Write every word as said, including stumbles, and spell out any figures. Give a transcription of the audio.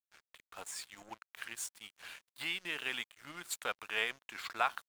die Passion Christi, jene religiös verbrämte Schlacht